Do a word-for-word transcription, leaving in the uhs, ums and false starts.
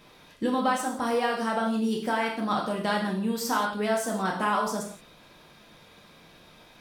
Lumabas ang pahayag habang hinihikayat ng mga otoridad ng New South Wales sa mga tao sa